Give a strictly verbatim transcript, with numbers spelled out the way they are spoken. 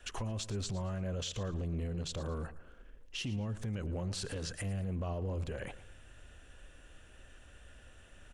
crossed this line at a startling nearness to her. She marked them at once as Anne and Bob Loveday.